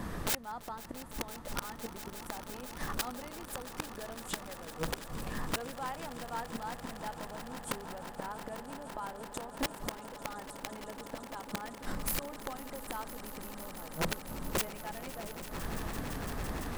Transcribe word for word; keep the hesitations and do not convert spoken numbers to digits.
માં પાંત્રીસ પોઈન્ટ આઠ ડિગ્રી સાથે અમરેલી સૌથી ગરમ શહેર રહ્યું. રવિવારે અમદાવાદમાં ઠંડા પવનનું જોર વધતા ગરમીનો પારો ચોત્રીસ પોઈન્ટ પાંચ અને લઘુત્તમ તાપમાન સોળ પોઈન્ટ સાત ડિગ્રી નોંધાયું, જેને કારણે